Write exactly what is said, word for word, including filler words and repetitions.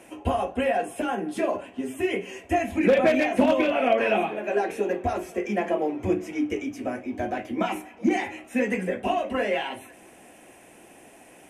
Paprea Sanjo, you see? Thanks for the podcast. Galaxyでパスして田舎もんぶっちぎって一番いただきます。Yeah! 連れてくぜ、パワープレイヤーズ